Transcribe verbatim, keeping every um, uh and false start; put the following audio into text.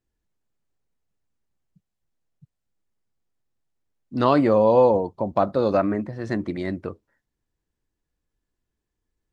No, yo comparto totalmente ese sentimiento.